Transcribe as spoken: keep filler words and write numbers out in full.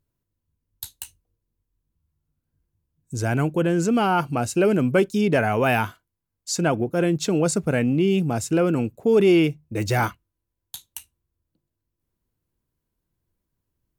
Zanen ƙudan zuma masu launin baƙi da rawaya suna ƙoƙarin cin wasu furanni masu launin kore da ja.